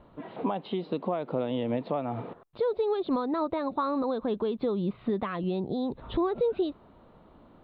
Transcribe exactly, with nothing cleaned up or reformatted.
卖七十块可能也没赚啊。究竟为什么闹蛋荒？农委会归咎于四大原因，除了近期